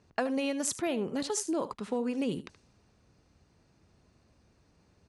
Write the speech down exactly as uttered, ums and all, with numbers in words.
Only in the spring let us look before we leap.